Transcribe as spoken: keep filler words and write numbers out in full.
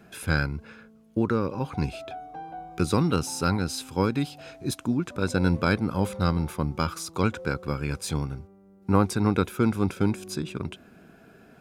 Fan oder auch nicht. Besonders sang es freudig ist Gould bei seinen beiden Aufnahmen von Bachs Goldberg-Variationen neunzehnhundertfünfundfünfzig und